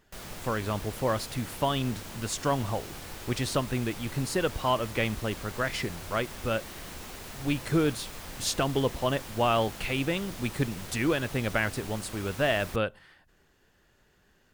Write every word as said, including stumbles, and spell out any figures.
For example, for us to find the stronghold, which is something that you consider part of gameplay progression, right? But we could stumble upon it while caving. We couldn't do anything about it once we were there, but